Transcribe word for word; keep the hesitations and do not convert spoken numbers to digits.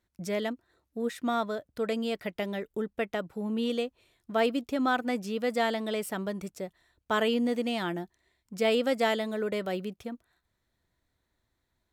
ജലം, ഊഷ്മാവ് തുടങ്ങിയ ഘട്ടങ്ങൾ ഉൾപ്പെട്ട ഭൂമിയിലെ വൈവിധ്യമാർന്ന ജീവജാലങ്ങളെ സംബന്ധിച്ച് പറയുന്നതിനെയാണ് ജൈവജാലങ്ങളുടെ വൈവിധ്യം